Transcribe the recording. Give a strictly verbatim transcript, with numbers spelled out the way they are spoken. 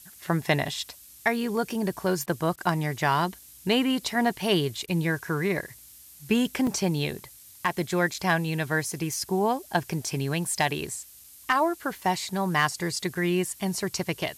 from finished? Are you looking to close the book on your job? Maybe turn a page in your career? Be continued at the Georgetown University School of Continuing Studies. Our professional master's degrees and certificates